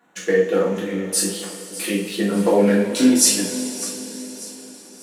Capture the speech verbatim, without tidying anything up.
Später unterhält sich Gretchen am Brunnen Lieschen.